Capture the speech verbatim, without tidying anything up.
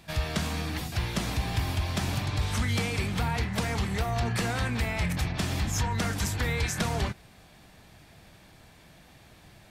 Creating light where we all connect. From Earth to space, no one